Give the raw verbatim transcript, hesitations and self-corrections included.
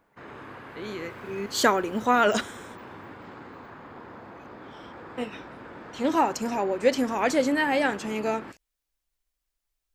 也小龄化了。哎呀，挺好挺好，我觉得挺好，而且现在还养成一个